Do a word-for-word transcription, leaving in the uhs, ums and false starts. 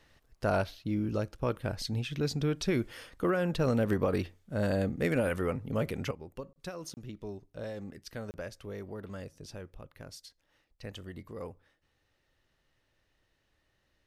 that you like the podcast and he should listen to it too. Go around telling everybody, um, maybe not everyone, you might get in trouble, but tell some people. Um, it's kind of the best way. Word of mouth is how podcasts tend to really grow.